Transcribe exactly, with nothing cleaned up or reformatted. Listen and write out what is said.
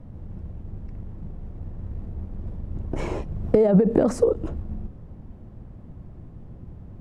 Et il n'y avait personne.